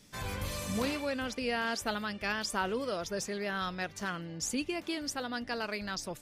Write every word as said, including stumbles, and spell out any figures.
Muy buenos días, Salamanca. Saludos de Silvia Merchan. Sigue aquí en Salamanca la reina Sofía.